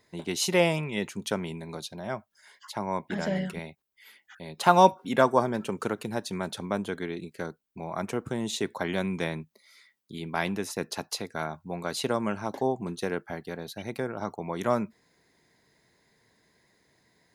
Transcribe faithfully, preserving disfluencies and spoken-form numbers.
이게 실행에 중점이 있는 거잖아요. 창업이라는 맞아요. 게. 예, 창업이라고 하면 좀 그렇긴 하지만 전반적으로 그러니까 뭐 엔터프리너십 관련된 이 마인드셋 자체가 뭔가 실험을 하고 문제를 발견해서 해결을 하고 뭐 이런